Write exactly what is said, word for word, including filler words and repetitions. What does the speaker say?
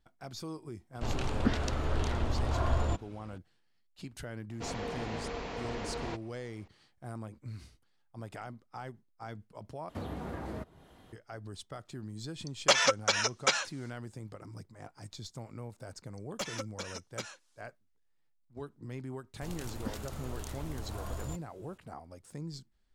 Absolutely, absolutely. Conversation. People want to keep trying to do some things the old school way, and I'm like, mm. I'm like, I, I, I applaud. I respect your musicianship, and I look up to you and everything, but I'm like, man, I just don't know if that's going to work anymore. Like that, that worked maybe worked ten years ago, definitely worked twenty years ago, but it may not work now. Like things.